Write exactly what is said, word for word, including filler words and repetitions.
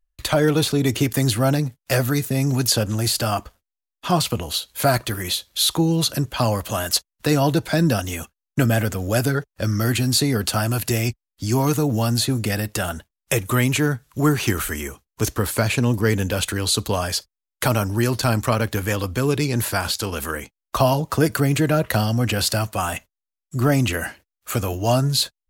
tirelessly to keep things running, everything would suddenly stop. Hospitals, factories, schools, and power plants, they all depend on you. No matter the weather, emergency, or time of day, you're the ones who get it done. At Grainger, we're here for you with professional-grade industrial supplies. Count on real-time product availability and fast delivery. Call, click Grainger dot com, or just stop by. Grainger, for the ones